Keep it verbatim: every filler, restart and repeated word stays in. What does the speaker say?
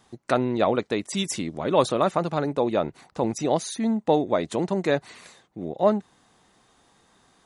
更有力地支持委內瑞拉反對派領導人同自我宣布為總統嘅胡安